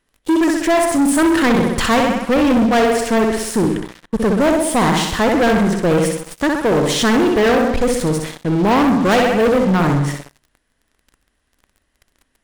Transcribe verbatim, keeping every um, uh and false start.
He was dressed in some kind of tight gray and white striped suit, with a red sash tied around his waist, stuck full of shiny-barreled pistols and long, bright-bladed knives.